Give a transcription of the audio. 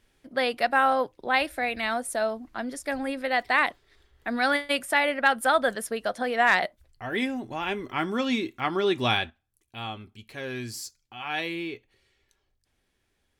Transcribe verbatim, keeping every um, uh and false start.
like about life right now, so I'm just gonna leave it at that. I'm really excited about Zelda this week, I'll tell you that. Are you? Well, I'm I'm really I'm really glad um because I